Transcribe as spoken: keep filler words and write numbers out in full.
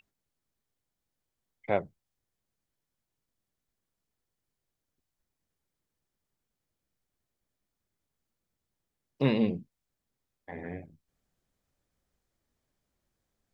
ครับอืมอืมอ่า